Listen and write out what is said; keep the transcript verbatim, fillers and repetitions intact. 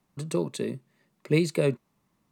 to talk to, please go